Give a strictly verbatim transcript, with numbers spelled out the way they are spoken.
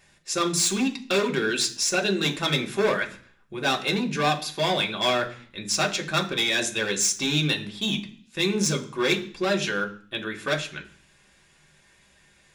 Some sweet odors suddenly coming forth, without any drops falling, are, in such a company as there is steam and heat, things of great pleasure and refreshment.